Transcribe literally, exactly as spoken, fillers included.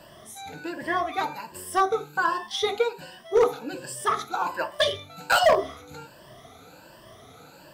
Baby girl, we got that southern fried chicken. Ooh, I'll make the sausage go off your feet. Oh!